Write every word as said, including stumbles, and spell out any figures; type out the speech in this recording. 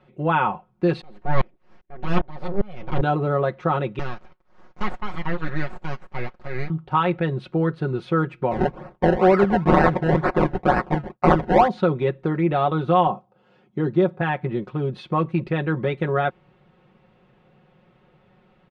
Wow, this is great. That doesn't need another electronic gadget. Type in sports in the search bar and order the Grandparents gift package and also get thirty dollars off. Your gift package includes smoky tender bacon wrap.